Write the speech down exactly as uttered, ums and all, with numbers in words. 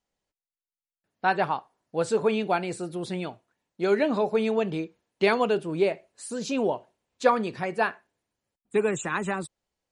大家好，我是婚姻管理师朱生勇。有任何婚姻问题，点我的主页私信我，教你开战。这个霞霞